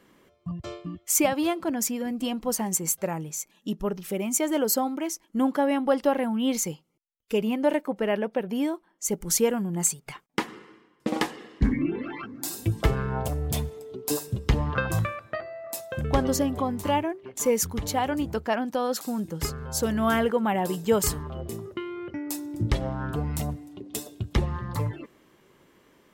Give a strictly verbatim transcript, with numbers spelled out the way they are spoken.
Se habían conocido en tiempos ancestrales y por diferencias de los hombres nunca habían vuelto a reunirse. Queriendo recuperar lo perdido, se pusieron una cita. Cuando se encontraron, se escucharon y tocaron todos juntos. Sonó algo maravilloso.